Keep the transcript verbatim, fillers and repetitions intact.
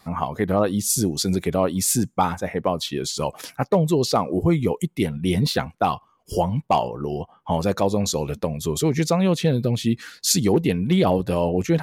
很好，可以调到一四五，甚至可以调到一四八，在黑豹期的时候，他动作上我会有一点联想到黄保罗、哦、在高中时候的动作，所以我觉得张又谦的东西是有点料的哦。我觉得